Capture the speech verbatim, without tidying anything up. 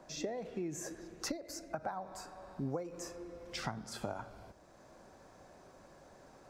share his tips about weight transfer.